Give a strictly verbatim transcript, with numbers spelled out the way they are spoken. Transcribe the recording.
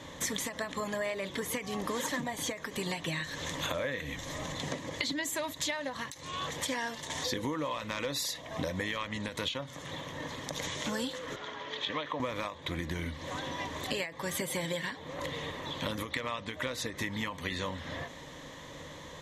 Sous le sapin pour Noël, elle possède une grosse pharmacie à côté de la gare. Ah ouais. Je me sauve. Ciao, Laura. Ciao. C'est vous, Laura Nahles, la meilleure amie de Natacha? Oui. J'aimerais qu'on bavarde tous les deux. Et à quoi ça servira? Un de vos camarades de classe a été mis en prison.